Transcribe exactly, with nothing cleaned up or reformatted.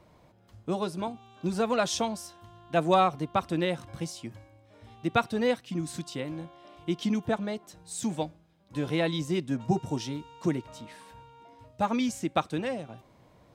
Heureusement, nous avons la chance d'avoir des partenaires précieux, des partenaires qui nous soutiennent et qui nous permettent souvent de réaliser de beaux projets collectifs. Parmi ces partenaires,